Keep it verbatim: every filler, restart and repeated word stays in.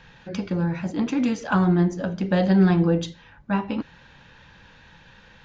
in particular has introduced elements of Tibetan language wrapping